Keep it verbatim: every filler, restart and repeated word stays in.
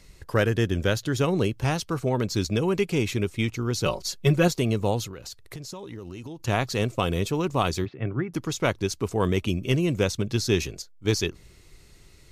Accredited investors only. Past performance is no indication of future results. Investing involves risk. Consult your legal, tax, and financial advisors and read the prospectus before making any investment decisions. Visit